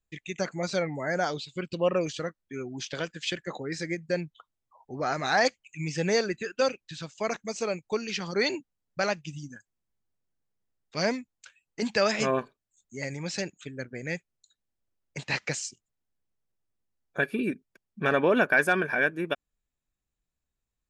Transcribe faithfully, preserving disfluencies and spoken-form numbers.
شركتك مثلا معينه، او سافرت بره واشتركت واشتغلت في شركه كويسه جدا، وبقى معاك الميزانيه اللي تقدر تسفرك مثلا كل شهرين بلد جديده. فاهم؟ انت واحد اه. يعني مثلا في الاربعينات، انت هتكسل. اكيد. ما انا بقول لك عايز اعمل الحاجات دي